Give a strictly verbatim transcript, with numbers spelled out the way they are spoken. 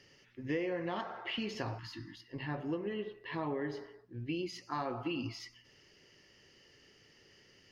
They are not peace officers and have limited powers vis-a-vis